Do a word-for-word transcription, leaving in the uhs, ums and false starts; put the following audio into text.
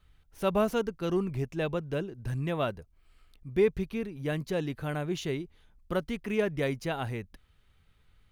सभासद करून घेतल्याबद्दल धन्यवाद. बेफिकीर यांच्या लिखाणाविषयी प्रतिक्रिया द्यायच्या आहेत.